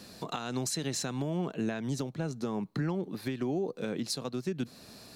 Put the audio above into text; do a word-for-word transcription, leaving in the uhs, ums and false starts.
a annoncé récemment la mise en place d'un plan vélo. Euh, il sera doté de